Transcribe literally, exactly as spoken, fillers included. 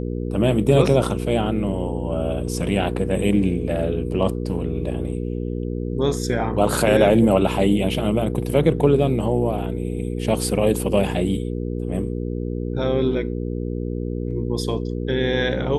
تمام، ادينا كده بص خلفية عنه آه، سريعة كده، ايه ال- البلوت وال يعني، بص يا وهل عم خيال آه، علمي ولا حقيقي؟ عشان انا أنا كنت فاكر كل ده ان هو يعني شخص رائد فضائي حقيقي. تمام. هقول لك ببساطة آه،